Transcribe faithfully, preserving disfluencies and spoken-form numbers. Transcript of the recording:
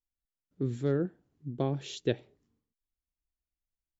Ver Boshte.